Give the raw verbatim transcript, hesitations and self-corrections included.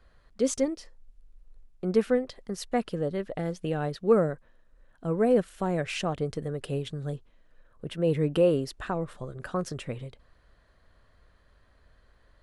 Distant, indifferent, and speculative as the eyes were, a ray of fire shot into them occasionally, which made her gaze powerful and concentrated.